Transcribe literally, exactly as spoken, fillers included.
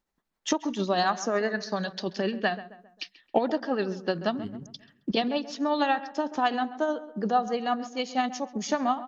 Çok ucuza ya, söylerim sonra totali de. Orada kalırız Hı dedim. hı. Yeme içme olarak da Tayland'da gıda zehirlenmesi yaşayan çokmuş ama